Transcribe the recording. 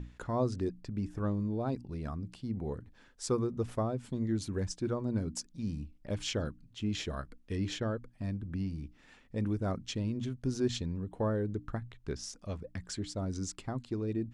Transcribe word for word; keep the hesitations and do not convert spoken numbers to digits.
caused it to be thrown lightly on the keyboard so that the five fingers rested on the notes E, F sharp, G sharp, A sharp, and B, and without change of position required the practice of exercises calculated